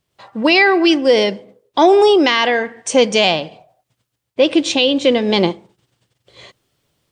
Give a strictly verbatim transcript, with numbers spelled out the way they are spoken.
Where we live only matter today. They could change in a minute.